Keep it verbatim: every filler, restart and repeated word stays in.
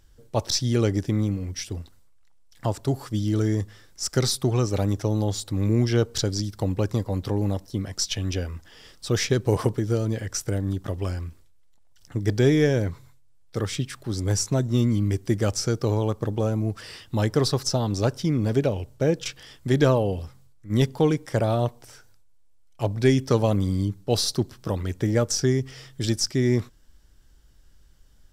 patří legitimnímu účtu. A v tu chvíli skrz tuhle zranitelnost může převzít kompletně kontrolu nad tím exchangem, což je pochopitelně extrémní problém. Kde je trošičku znesnadnění mitigace tohohle problému? Microsoft sám zatím nevydal patch, vydal několikrát updateovaný postup pro mitigaci. Vždycky